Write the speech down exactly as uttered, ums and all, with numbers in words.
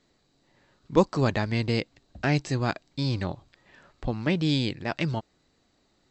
僕はダメであいつはいいのผมไม่ดีแล้วไอ้หมอ